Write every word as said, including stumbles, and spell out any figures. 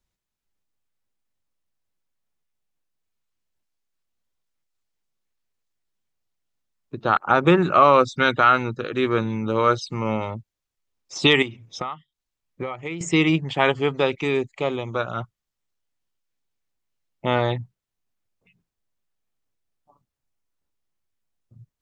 بتاع ابل، اه سمعت عنه تقريبا، اللي هو اسمه سيري صح؟ اللي هو هي سيري، مش عارف يبدأ كده يتكلم بقى. آه.